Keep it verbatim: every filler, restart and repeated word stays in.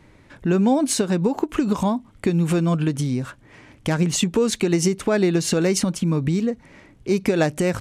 Le monde serait beaucoup plus grand que nous venons de le dire, car il suppose que les étoiles et le soleil sont immobiles et que la Terre